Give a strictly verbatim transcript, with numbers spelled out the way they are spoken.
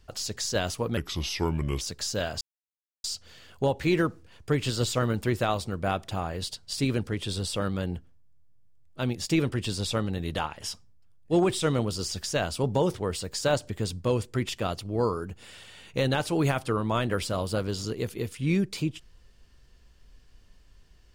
success. What makes a sermon a success? Well, Peter preaches a sermon, three thousand are baptized. Stephen preaches a sermon. I mean, Stephen preaches a sermon and he dies. Well, which sermon was a success? Well, both were a success because both preached God's word. And that's what we have to remind ourselves of is if, if you teach